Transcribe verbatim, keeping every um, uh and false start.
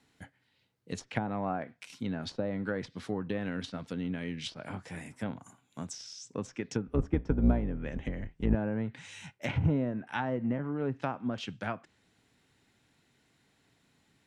it's kind of like, you know, saying grace before dinner or something. You know, you're just like, okay, come on, let's let's get to let's get to the main event here. You know what I mean? And I had never really thought much about